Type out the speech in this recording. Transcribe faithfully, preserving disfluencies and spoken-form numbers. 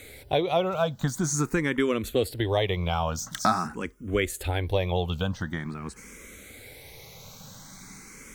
I, I don't, I because this is the thing I do when I'm supposed to be writing now is uh, like waste time playing old adventure games. I was.